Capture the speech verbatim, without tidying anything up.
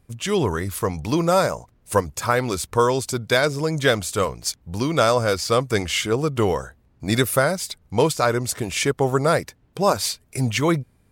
Jewelry from Blue Nile. From timeless pearls to dazzling gemstones, Blue Nile has something she'll adore. Need it fast? Most items can ship overnight. Plus, enjoy